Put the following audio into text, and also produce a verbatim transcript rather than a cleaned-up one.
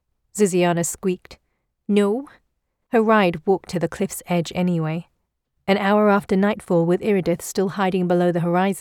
Ziziana squeaked. No. Her ride walked to the cliff's edge anyway. An hour after nightfall with Iridith still hiding below the horizon.